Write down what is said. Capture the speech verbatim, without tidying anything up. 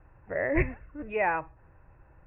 Yeah.